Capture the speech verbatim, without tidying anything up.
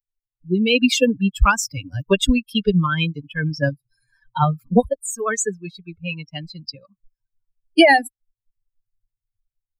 we maybe shouldn't be trusting? Like, what should we keep in mind in terms of, of what sources we should be paying attention to? Yes.